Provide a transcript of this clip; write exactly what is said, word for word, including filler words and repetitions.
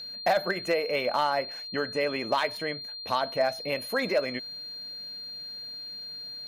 Everyday A I, your daily live stream, podcast, and free daily news.